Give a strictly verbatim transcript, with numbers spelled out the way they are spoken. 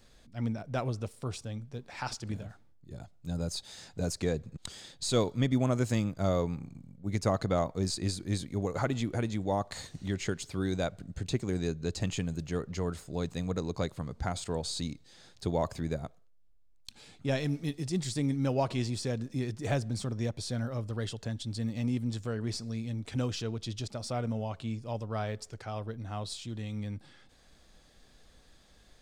I mean, that, that was the first thing that has to be yeah. there. Yeah, no, that's that's good. So maybe one other thing um, we could talk about is is is how did you how did you walk your church through that, particularly the, the tension of the George Floyd thing? What did it look like from a pastoral seat to walk through that? Yeah, and it's interesting. In Milwaukee, as you said, it has been sort of the epicenter of the racial tensions, and, and even just very recently in Kenosha, which is just outside of Milwaukee, all the riots, the Kyle Rittenhouse shooting, and